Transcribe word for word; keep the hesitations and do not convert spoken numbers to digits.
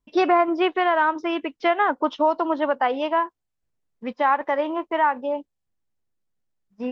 देखिए बहन जी, फिर आराम से ये पिक्चर ना, कुछ हो तो मुझे बताइएगा, विचार करेंगे फिर आगे। जी